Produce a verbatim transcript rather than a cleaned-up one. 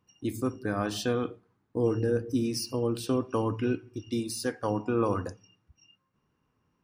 If a partial order is also total, it is a total order.